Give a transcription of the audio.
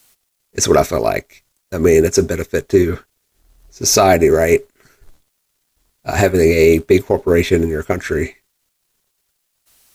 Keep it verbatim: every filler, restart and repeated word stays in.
is what I feel like. I mean, it's a benefit to society, right? Uh, having a big corporation in your country